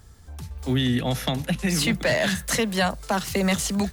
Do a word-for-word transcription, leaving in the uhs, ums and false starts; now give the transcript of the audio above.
Oui, enfin. Super, très bien, parfait. Merci beaucoup.